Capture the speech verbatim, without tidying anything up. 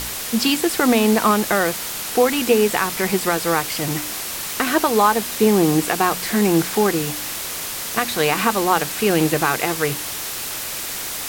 Jesus remained on earth forty days after his resurrection. I have a lot of feelings about turning forty. Actually, I have a lot of feelings about every